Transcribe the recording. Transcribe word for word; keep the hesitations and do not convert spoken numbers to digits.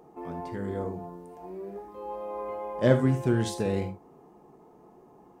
Ontario, every Thursday